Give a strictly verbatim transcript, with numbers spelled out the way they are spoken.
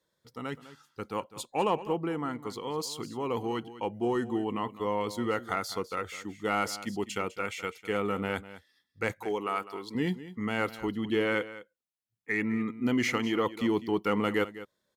Tehát az alapproblémánk az az, hogy valahogy a bolygónak az üvegházhatású gáz kibocsátását kellene bekorlátozni, mert hogy ugye én nem is annyira Kiotót emleget,